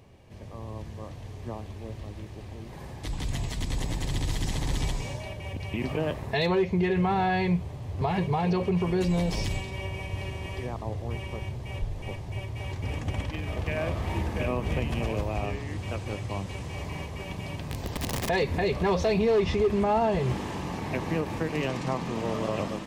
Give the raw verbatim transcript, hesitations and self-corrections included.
Um, Josh, where's my vehicle, please? You bet. Anybody can get in mine. Mine, mine's open for business. Yeah, I'll orange person. Okay. No, saying Healy loud. That's their fun. Hey, hey, no, saying Healy should get in mine. I feel pretty uncomfortable. Uh,